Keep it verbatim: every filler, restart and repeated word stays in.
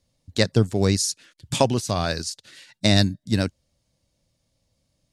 get their voice publicized and, you know,